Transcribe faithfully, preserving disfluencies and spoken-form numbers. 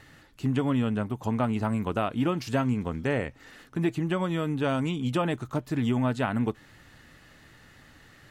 김정은 위원장도 건강 이상인 거다. 이런 주장인 건데 근데 김정은 위원장이 이전에 그 카트를 이용하지 않은 것